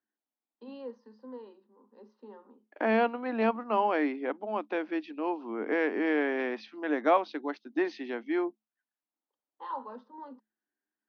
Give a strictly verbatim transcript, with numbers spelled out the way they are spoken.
Isso, isso mesmo, esse filme. É, eu não me lembro não, aí é bom até ver de novo. Eh eh, esse filme é legal, você gosta dele, você já viu? É, eu gosto muito.